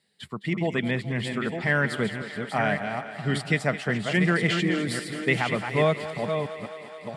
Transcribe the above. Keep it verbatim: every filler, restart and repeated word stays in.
For people, they minister to parents with uh, whose kids have transgender issues. They have a book called